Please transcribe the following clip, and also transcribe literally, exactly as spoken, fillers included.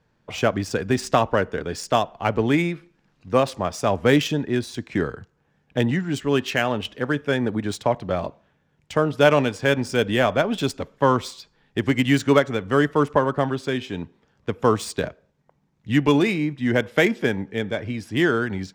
shall be saved. They stop right there. They stop, I believe, thus my salvation is secure. And you just really challenged everything that we just talked about, turns that on its head and said, yeah, that was just the first, if we could use, go back to that very first part of our conversation, the first step. You believed, you had faith in, in that he's here and he's